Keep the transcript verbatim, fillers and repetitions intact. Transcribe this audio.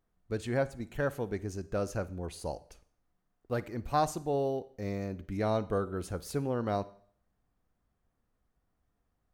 but you have to be careful because it does have more salt. Like Impossible and Beyond Burgers have similar amount